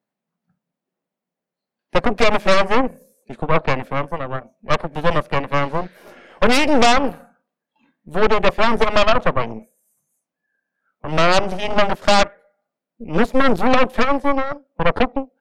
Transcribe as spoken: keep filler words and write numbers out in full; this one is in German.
Der guckt gerne Fernsehen. Ich gucke auch gerne Fernsehen, aber er guckt besonders gerne Fernsehen. Und irgendwann wurde der Fernseher mal lauter bei ihm. Und dann haben sie irgendwann gefragt, muss man so laut Fernsehen hören oder gucken?